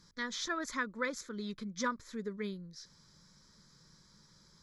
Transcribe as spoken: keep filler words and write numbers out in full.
Now show us how gracefully you can jump through the rings.